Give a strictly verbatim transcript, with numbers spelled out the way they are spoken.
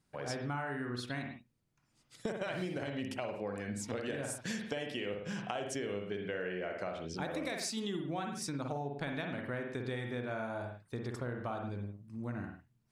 I admire your restraint. I mean, I mean Californians, but yes, yeah. Thank you. I too have been very uh, cautious. I think I've seen you once in the whole pandemic, right? The day that uh, they declared Biden the winner.